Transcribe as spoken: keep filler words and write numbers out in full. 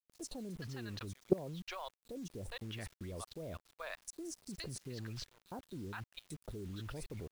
Lieutenant of Marines was John, then Jeff and Jeffrey elsewhere. Since keeping concealment at the inn is clearly impossible.